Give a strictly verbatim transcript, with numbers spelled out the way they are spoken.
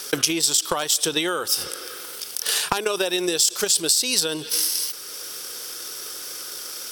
of Jesus Christ to the earth. I know that in this Christmas season,